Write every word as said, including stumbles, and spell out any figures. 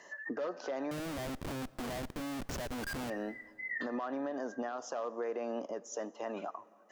Built January nineteenth, nineteen seventeen, the monument is now celebrating its centennial.